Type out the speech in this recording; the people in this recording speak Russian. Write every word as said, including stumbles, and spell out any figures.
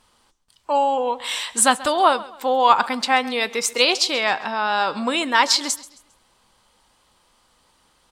О, зато по окончанию этой встречи э, мы начали